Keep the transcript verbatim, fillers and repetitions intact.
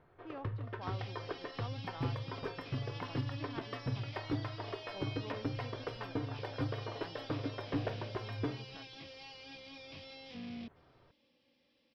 He often whiled away the dullest hours of the day by sitting out his sunshine or drawing paper telegrams and speaking to the country.